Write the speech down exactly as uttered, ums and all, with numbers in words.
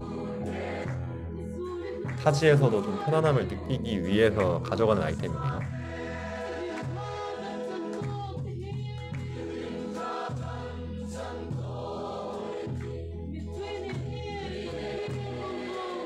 타지에서도 좀 편안함을 느끼기 위해서 가져가는 아이템이네요.